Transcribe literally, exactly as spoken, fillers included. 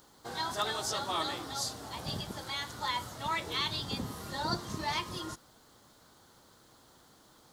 No, Tell no, me what no, subpar no, means. No. I think it's a math class. Snort, adding, and subtracting.